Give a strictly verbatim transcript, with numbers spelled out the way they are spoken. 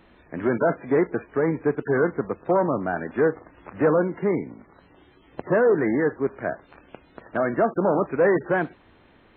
and to investigate the strange disappearance of the former manager, Dylan Kane. Terry Lee is with Pat. Now, in just a moment, today's trans...